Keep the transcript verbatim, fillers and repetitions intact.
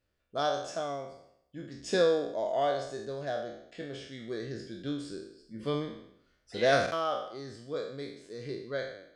A lot of times you can tell an artist that don't have the chemistry with his producers. You feel me? So that is what makes a hit record.